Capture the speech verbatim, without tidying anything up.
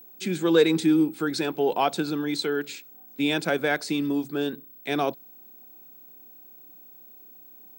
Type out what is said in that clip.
issues relating to, for example, autism research, the anti-vaccine movement, and